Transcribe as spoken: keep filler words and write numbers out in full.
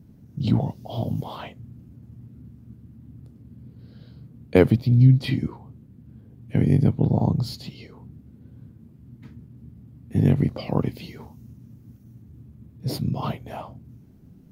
You are all mine. Everything you do, everything that belongs to you, and every part of you is mine now.